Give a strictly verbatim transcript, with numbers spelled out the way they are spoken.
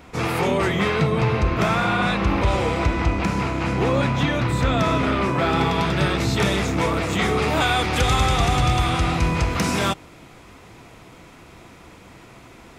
For you back home, would you turn around and change what you have done? Now